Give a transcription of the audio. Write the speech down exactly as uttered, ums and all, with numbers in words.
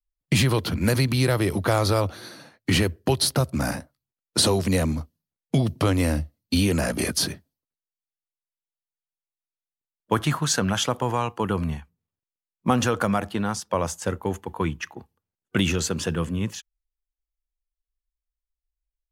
Život nevybíravě ukázal, že podstatné jsou v něm úplně jiné věci. Potichu jsem našlapoval po domě. Manželka Martina spala s dcerkou v pokojíčku. Blížil jsem se dovnitř